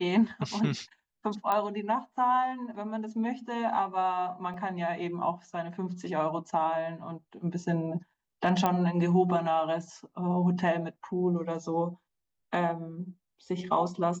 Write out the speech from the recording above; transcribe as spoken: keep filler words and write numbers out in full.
gehen und fünf Euro die Nacht zahlen, wenn man das möchte, aber man kann ja eben auch seine fünfzig Euro zahlen und ein bisschen dann schon ein gehobeneres äh, Hotel mit Pool oder so ähm, sich rauslassen.